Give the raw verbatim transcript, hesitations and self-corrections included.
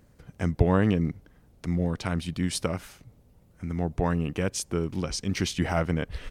and boring, and the more times you do stuff and the more boring it gets, the less interest you have in it.